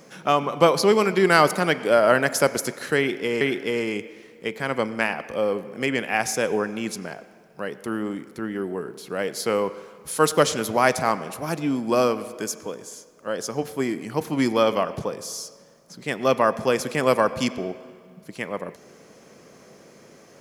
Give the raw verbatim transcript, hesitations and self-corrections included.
Um, but so what we want to do now is kind of, uh, our next step is to create a, a, a kind of a map of maybe an asset or a needs map, right, through, through your words, right? So first question is, why Talmadge? Why do you love this place, right? So hopefully, hopefully we love our place. So we can't love our place, we can't love our people if we can't love our